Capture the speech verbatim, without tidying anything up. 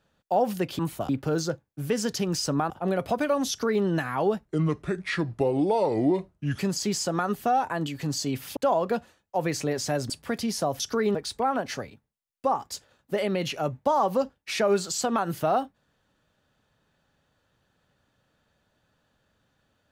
of the keepers visiting Samantha. I'm going to pop it on screen now. In the picture below, you can see Samantha and you can see dog. Obviously, it says it's pretty self-screen explanatory. But the image above shows Samantha